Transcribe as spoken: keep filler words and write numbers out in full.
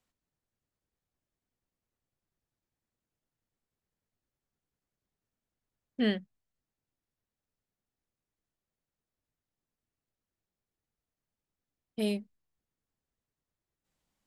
مم. ايه.